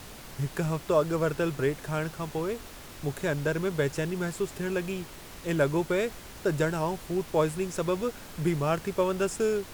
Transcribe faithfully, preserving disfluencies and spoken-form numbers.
हिकु हफ़्तो अॻु वरितलु ब्रेड खाइण खां पोइ मूंखे अंदर में बेचैनी महसूसु थियण लॻी ऐं लॻो पिए त ॼणु आउं फूड पॉइज़निंग सबबु बीमारु थी पवंदसि।